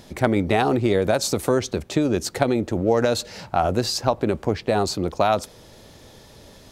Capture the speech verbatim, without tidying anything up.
Coming down here, that's the first of two that's coming toward us. Uh, this is helping to push down some of the clouds.